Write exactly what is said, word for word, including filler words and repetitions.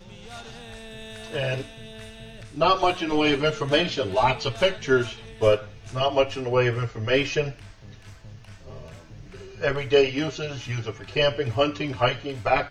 And not much in the way of information, lots of pictures, but not much in the way of information. Uh, everyday uses, use it for camping, hunting, hiking, back